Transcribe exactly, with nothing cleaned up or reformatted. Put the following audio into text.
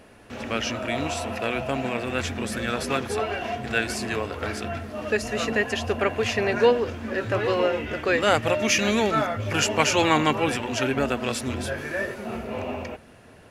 С большим преимуществом. Второй там была задача просто не расслабиться и довести дело до конца. То есть вы считаете, что пропущенный гол это было такой... Да, пропущенный гол пошел нам на пользу, потому что ребята проснулись.